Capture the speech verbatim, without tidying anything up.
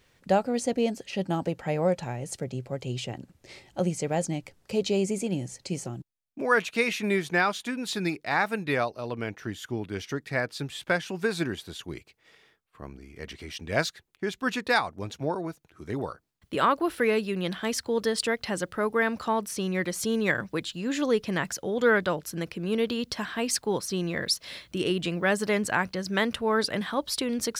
DACA recipients should not be prioritized for deportation. Alicia Resnick, K G A Z Z News, Tucson. More education news now. Students in the Avondale Elementary School District had some special visitors this week. From the Education Desk, here's Bridget Dowd once more with who they were. The Agua Fria Union High School District has a program called Senior to Senior, which usually connects older adults in the community to high school seniors. The aging residents act as mentors and help students explore